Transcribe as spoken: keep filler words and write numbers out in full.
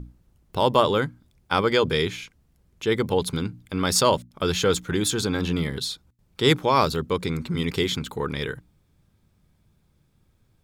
Paul Butler, Abigail Bache, Jacob Holtzman, and myself are the show's producers and engineers. Gabe Hua is our booking and communications coordinator.